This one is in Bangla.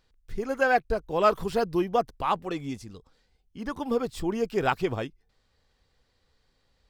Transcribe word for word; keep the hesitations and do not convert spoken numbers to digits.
ফেলে দেওয়া একটা কলার খোসায় দৈবাৎ পা পড়ে গিয়েছিল। এরকমভাবে ছড়িয়ে কে রাখে ভাই!